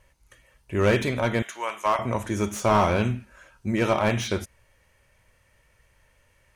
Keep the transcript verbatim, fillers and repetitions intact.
Die Ratingagenturen warten auf diese Zahlen, um ihre Einschätzung